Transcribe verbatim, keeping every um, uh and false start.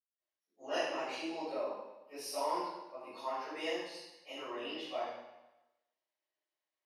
Let My People Go. The song of the Contrabands and arranged by